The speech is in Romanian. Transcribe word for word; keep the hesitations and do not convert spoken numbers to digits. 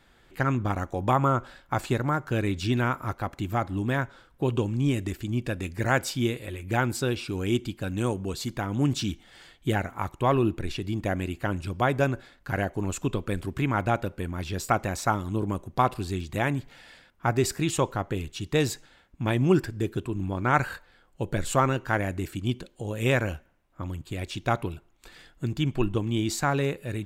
Khan Barack Obama afirma că regina a captivat lumea cu o domnie definită de grație, eleganță și o etică neobosită a muncii, iar actualul președinte american Joe Biden, care a cunoscut-o pentru prima dată pe majestatea sa în urmă cu patruzeci de ani, a descris-o ca pe, citez, mai mult decât un monarh, o persoană care a definit o eră. Am încheiat citatul. În timpul domniei sale,